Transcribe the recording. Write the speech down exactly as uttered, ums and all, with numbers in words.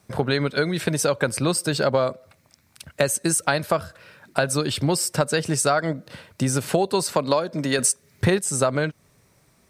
Problem und irgendwie finde ich es auch ganz lustig, aber es ist einfach, also ich muss tatsächlich sagen, diese Fotos von Leuten, die jetzt Pilze sammeln,